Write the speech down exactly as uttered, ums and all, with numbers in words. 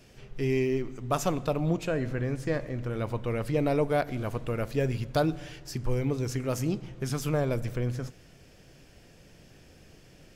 Eh, vas a notar mucha diferencia entre la fotografía análoga y la fotografía digital, si podemos decirlo así. Esa es una de las diferencias